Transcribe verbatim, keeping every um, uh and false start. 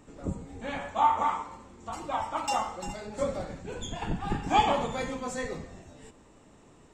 Eh, pak, pak, tangkap, tangkap. Sampai jumpa saya.